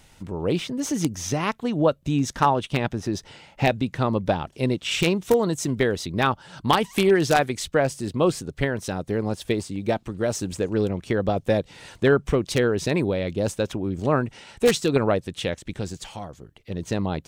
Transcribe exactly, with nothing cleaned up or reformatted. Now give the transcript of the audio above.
Liberation. This is exactly what these college campuses have become about, and it's shameful and it's embarrassing. Now, my fear, as I've expressed, is most of the parents out there, and let's face it, you got progressives that really don't care about that. They're pro-terrorists anyway, I guess. That's what we've learned. They're still going to write the checks because it's Harvard and it's M I